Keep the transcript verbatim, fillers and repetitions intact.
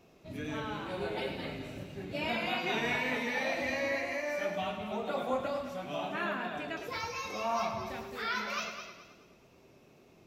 photo photo